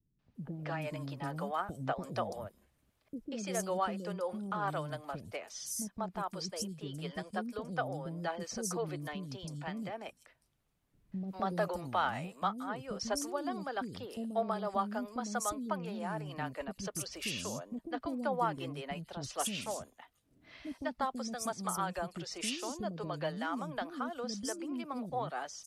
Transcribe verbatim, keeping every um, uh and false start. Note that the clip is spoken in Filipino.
Gaya ng ginagawa taon-taon. Isinagawa ito noong araw ng Martes, matapos na itigil ng tatlong taon dahil sa COVID nineteen pandemic. Matagumpay, maayos at walang malaki o malawakang masamang pangyayari naganap sa prosesyon na kung tawagin din ay traslasyon. Natapos ng mas maaga ang prosesyon na tumagal lamang ng halos labing limang oras